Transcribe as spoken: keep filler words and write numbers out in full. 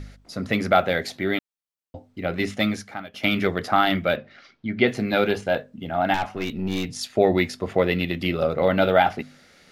some things about their experience. You know, these things kind of change over time, but you get to notice that, you know, an athlete needs four weeks before they need a deload, or another athlete